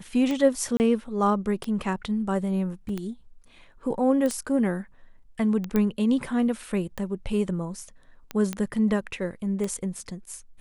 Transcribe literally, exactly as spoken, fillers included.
A fugitive slave law-breaking captain by the name of B, who owned a schooner and would bring any kind of freight that would pay the most, was the conductor in this instance.